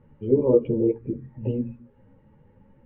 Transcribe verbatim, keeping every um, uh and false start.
you have to make the, these